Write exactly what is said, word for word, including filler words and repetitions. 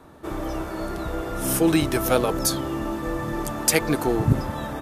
fully developed technical